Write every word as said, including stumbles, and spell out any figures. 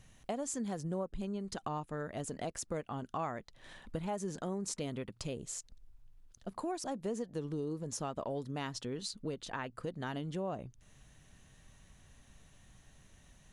Edison has no opinion to offer as an expert on art, but has his own standard of taste. Of course, I visited the Louvre and saw the old masters, which I could not enjoy.